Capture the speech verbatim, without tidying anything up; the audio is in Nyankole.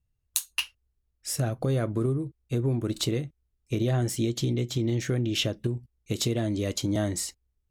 Saako ya bururu ebumburikire eri ahansi y'ekindi ekiine enshondo ishatu eky'erangi ya kinyaatsi.